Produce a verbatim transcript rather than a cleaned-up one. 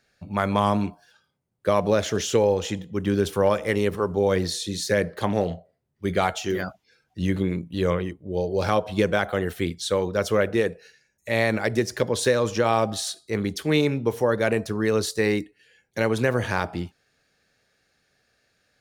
My mom, God bless her soul, she would do this for all any of her boys. She said, come home. We got you. Yeah. You can, you know, you, we'll, we'll help you get back on your feet. So that's what I did. And I did a couple of sales jobs in between before I got into real estate, and I was never happy.